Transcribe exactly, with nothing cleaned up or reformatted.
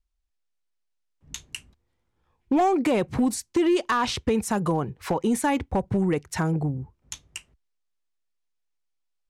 One girl put three hash pentagon for inside purple rectangle.